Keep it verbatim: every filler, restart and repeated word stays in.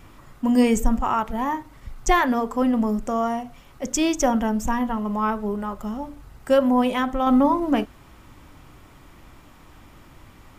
một người xăm phọt ra cha nó khôi nó mù tôi chỉ chọn làm sai rằng là mọi vụ nó có cơ môi áp lo nón mày